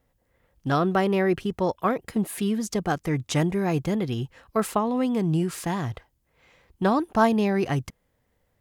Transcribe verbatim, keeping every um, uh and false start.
Non-binary people aren't confused about their gender identity or following a new fad. Non-binary identity